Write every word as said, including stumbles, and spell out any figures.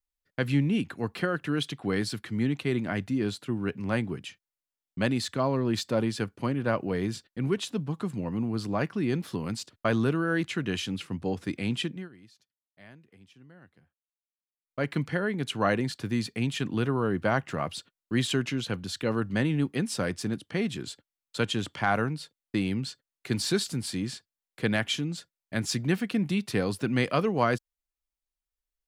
have unique or characteristic ways of communicating ideas through written language. Many scholarly studies have pointed out ways in which the Book of Mormon was likely influenced by literary traditions from both the ancient Near East and ancient America. By comparing its writings to these ancient literary backdrops, researchers have discovered many new insights in its pages, such as patterns, themes, consistencies, connections, and significant details that may otherwise